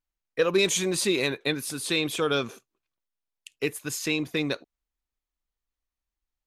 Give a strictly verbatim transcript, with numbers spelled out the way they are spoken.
it'll be interesting to see. And, and it's the same sort of, it's the same thing that